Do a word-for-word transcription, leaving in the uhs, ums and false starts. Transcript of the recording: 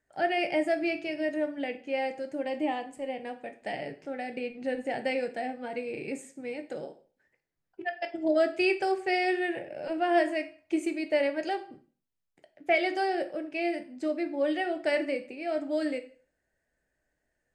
और ऐ- ऐसा भी है कि अगर हम लड़के हैं तो थोड़ा ध्यान से रहना पड़ता है, थोड़ा डेंजर ज्यादा ही होता है हमारे इसमें तो। अगर होती तो फिर वहां से किसी भी तरह मतलब पहले तो उनके जो भी बोल रहे वो कर देती और बोल देती।